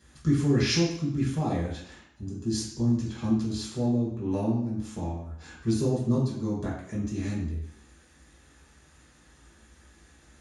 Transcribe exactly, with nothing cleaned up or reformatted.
before a shot could be fired, and the disappointed hunters followed long and far, resolved not to go back empty-handed.